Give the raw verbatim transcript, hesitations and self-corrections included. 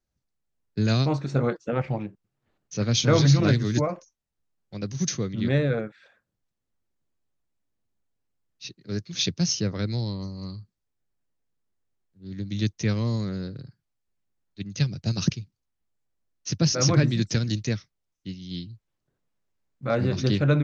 Je Là, pense que ça, ouais, ça va changer. ça va Là, au changer milieu, si on on a du arrive au lieu. choix, On a beaucoup de choix au milieu. mais euh, Je sais- Honnêtement, je sais pas s'il y a vraiment un... le, le milieu de terrain euh, de l'Inter m'a pas marqué. C'est pas, bah, c'est moi, pas le milieu de j'hésite. terrain de l'Inter qui, qui Bah, m'a il y a, il y a marqué.